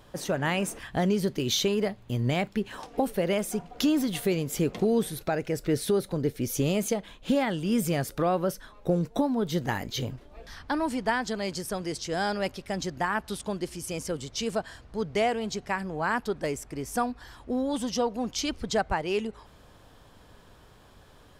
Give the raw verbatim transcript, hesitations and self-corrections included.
Nacionais, Anísio Teixeira, INEP, oferece quinze diferentes recursos para que as pessoas com deficiência realizem as provas com comodidade. A novidade na edição deste ano é que candidatos com deficiência auditiva puderam indicar no ato da inscrição o uso de algum tipo de aparelho